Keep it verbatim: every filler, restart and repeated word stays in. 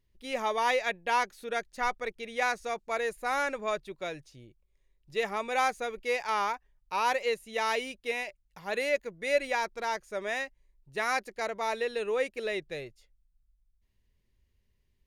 कि हवाइ अड्डाक सुरक्षा प्रक्रियासँ परेशान भऽ चुकल छी जे हमरा सभकेँ आ आर एशियाइ केँ हरेक बेर यात्राक समय जाँच करबा लेल रोकि लैत अछि।